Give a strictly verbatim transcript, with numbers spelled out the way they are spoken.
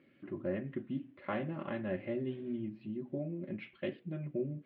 kulturellen Gebiet keiner einer Hellenisierung entsprechenden